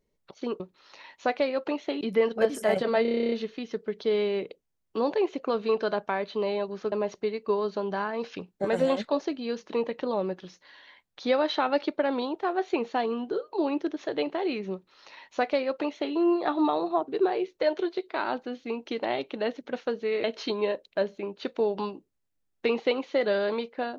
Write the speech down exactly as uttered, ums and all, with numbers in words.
Sim. Só que aí eu pensei e dentro da Pois é. cidade é mais difícil, porque não tem ciclovia em toda parte, né, em alguns lugares é mais perigoso andar, enfim. Mas a gente Aham. conseguiu os trinta quilômetros, que eu achava que pra mim estava, assim, saindo muito do sedentarismo. Só que aí eu pensei em arrumar um hobby mais dentro de casa, assim, que, né, que desse pra fazer quietinha, assim, tipo, pensei em cerâmica,